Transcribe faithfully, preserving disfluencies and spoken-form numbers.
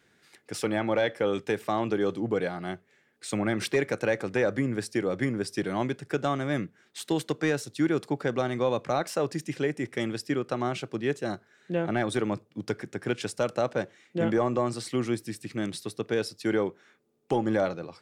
ki so njemu rekli te founderji od Uberja, ne, ki so mu, ne vem, štirikrat rekli, da ja bi investiral, a bi investiral. On bi takrat dal, ne vem, sto do sto petdeset jurjev, koliko je bila njegova praksa v tistih letih, ki je investiral v ta manjša podjetja, ja. a ne, oziroma v tak, takrat še start-upe, ja. in bi on dan zaslužil iz tistih, ne vem, sto do sto petdeset jurjev pol milijarde lahko.